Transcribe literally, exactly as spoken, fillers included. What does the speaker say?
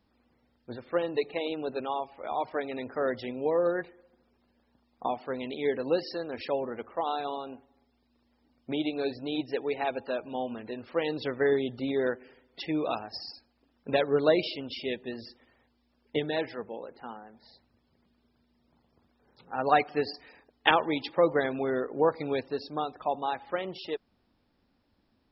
It was a friend that came with an offer, offering an encouraging word, offering an ear to listen, a shoulder to cry on, meeting those needs that we have at that moment. And friends are very dear to us. And that relationship is immeasurable at times. I like this outreach program we're working with this month called My Friendship.